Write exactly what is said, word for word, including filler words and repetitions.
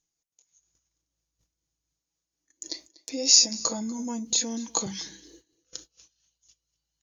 песенка мамонтенка